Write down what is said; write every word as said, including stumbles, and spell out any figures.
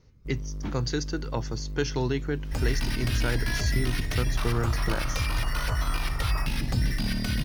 It consisted of a special liquid placed inside a sealed transparent glass.